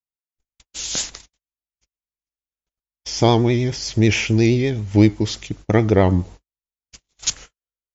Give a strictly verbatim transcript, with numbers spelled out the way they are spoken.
Самые смешные выпуски программ.